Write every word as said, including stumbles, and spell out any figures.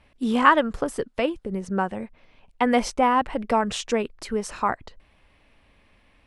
He had implicit faith in his mother, and the stab had gone straight to his heart.